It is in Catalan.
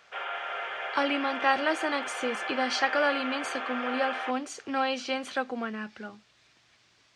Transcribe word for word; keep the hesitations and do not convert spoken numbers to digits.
Alimentar-les en excés i deixar que l'aliment s'acumuli al fons no és gens recomanable.